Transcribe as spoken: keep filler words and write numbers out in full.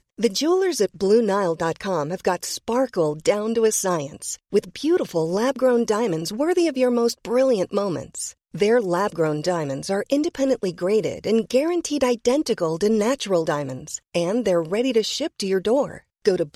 The jewelers at Blue Nile dot com have got sparkle down to a science with beautiful lab-grown diamonds worthy of your most brilliant moments. Their lab-grown diamonds are independently graded and guaranteed identical to natural diamonds, and they're ready to ship to your door. Go to